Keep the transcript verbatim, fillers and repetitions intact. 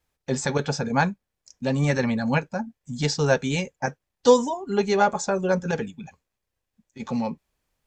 El secuestro sale mal, la niña termina muerta, y eso da pie a todo lo que va a pasar durante la película. Y como